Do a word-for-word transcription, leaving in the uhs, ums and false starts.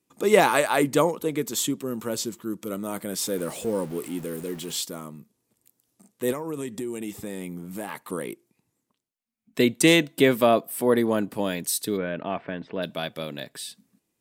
But yeah, I, I don't think it's a super impressive group, but I'm not going to say they're horrible either. They're just, um, they don't really do anything that great. They did give up forty-one points to an offense led by Bo Nix.